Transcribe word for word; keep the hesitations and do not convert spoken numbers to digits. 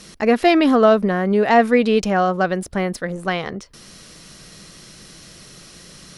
Agafea Mikhailovna knew every detail of Levin's plans for his land.